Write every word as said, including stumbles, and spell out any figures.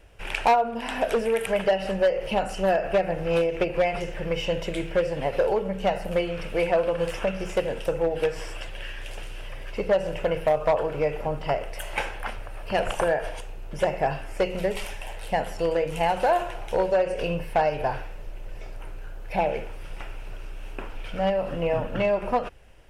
Um, it was a recommendation that Councillor Gavin Mair be granted permission to be present at the Ordinary Council meeting to be held on the twenty-seventh of August two thousand twenty-five by audio contact. Councillor Zacher, seconded. Councillor Leanhauser. All those in favour? Carried. Neil, Neil, Neil.